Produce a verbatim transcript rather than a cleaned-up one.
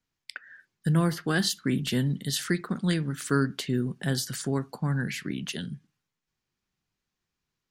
The Northwest region is frequently referred to as the Four Corners region.